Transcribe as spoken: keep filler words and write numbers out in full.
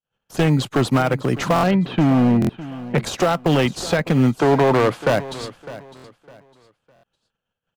things prismatically, trying to extrapolate second and third order effects